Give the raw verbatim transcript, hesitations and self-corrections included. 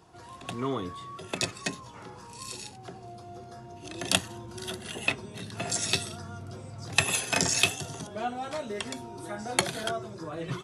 नौ inch. लेकिन